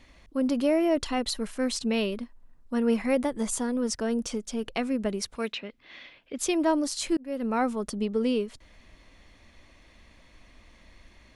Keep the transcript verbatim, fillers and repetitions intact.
When daguerreotypes were first made, when we heard that the sun was going to take everybody's portrait, it seemed almost too great a marvel to be believed.